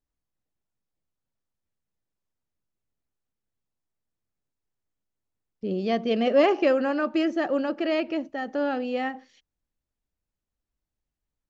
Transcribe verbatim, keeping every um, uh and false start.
Sí, ya tiene, ves que uno no piensa, uno cree que está todavía